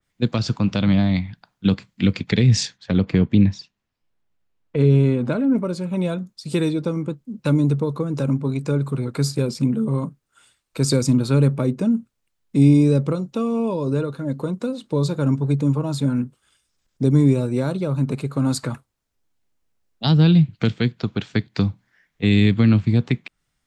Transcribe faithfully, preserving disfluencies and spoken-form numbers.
De paso, contarme eh, lo que, lo que crees, o sea, lo que opinas. Eh, dale, me parece genial. Si quieres, yo también, pe- también te puedo comentar un poquito del curso que estoy haciendo, que estoy haciendo sobre Python. Y de pronto, de lo que me cuentas, puedo sacar un poquito de información de mi vida diaria o gente que conozca. Ah, dale, perfecto, perfecto. Eh, bueno, fíjate